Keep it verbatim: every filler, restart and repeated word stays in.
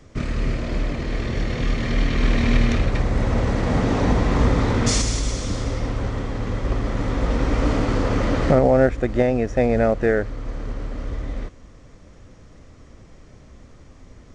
I wonder if the gang is hanging out there.